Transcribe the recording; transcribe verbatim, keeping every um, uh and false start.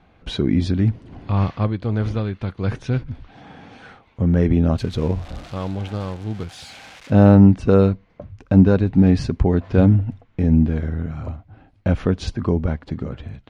so easily. A aby to nevzdali tak ľahce. Or maybe not at all. A možná vôbec. And uh, and that it may support them in their uh, efforts to go back to Godhead.